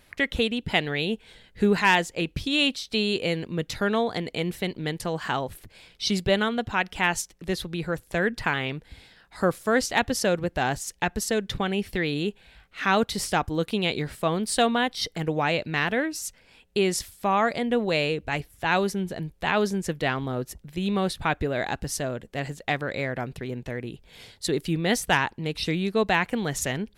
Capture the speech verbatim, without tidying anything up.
Doctor Katie Penry, who has a P H D in maternal and infant mental health. She's been on the podcast. This will be her third time. Her first episode with us, episode twenty-three, How to Stop Looking at Your Phone So Much and Why It Matters, is far and away, by thousands and thousands of downloads, the most popular episode that has ever aired on three and thirty. So if you missed that, make sure you go back and listen.